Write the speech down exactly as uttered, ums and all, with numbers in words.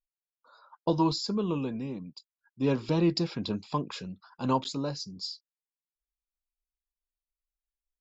Although similarly named, they are very different in function and obsolescence.